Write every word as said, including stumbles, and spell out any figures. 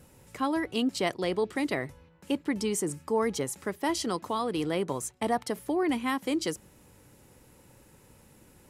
Color Inkjet Label Printer. It produces gorgeous, professional quality labels at up to four and a half inches